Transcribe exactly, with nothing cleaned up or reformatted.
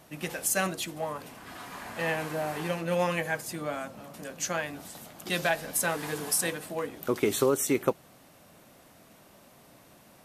You get that sound that you want, and uh, you don't no longer have to uh, you know, try and get back to that sound because it will save it for you. Okay, so let's see a couple.